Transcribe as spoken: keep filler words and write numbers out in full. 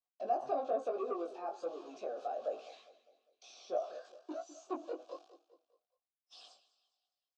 And that's coming from somebody who was absolutely terrified, like shook.